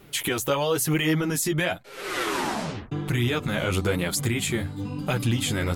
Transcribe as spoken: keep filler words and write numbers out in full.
Оставалось время на себя. Приятное ожидание встречи, отличное настроение.